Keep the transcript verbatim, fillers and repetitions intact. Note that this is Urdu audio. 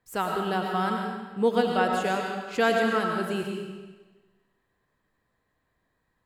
سعد اللہ خان مغل بادشاہ شاہ جہان وزیر